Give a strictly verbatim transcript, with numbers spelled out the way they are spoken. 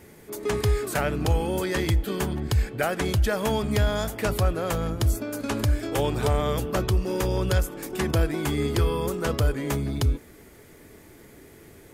سرمایه تو در این جهان یک کفن است، آن هم بدگمان است که بری یا نبری.